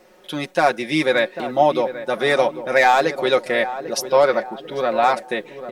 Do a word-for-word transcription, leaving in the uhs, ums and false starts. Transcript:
l'opportunità di vivere in modo davvero reale quello che è la storia, la cultura, l'arte